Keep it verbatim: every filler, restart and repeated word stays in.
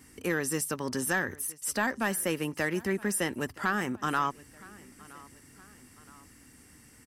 irresistible desserts. Start by saving thirty-three percent with Prime on all